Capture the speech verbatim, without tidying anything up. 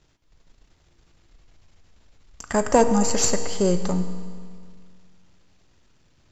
Как ты относишься к хейту?